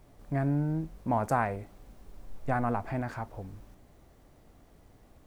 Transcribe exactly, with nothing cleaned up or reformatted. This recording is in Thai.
งั้นหมอจ่ายยานอนหลับให้นะครับผม